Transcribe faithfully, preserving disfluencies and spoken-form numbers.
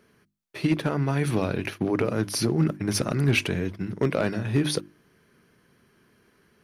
Peter Maywald wurde als Sohn eines Angestellten und einer Hilfs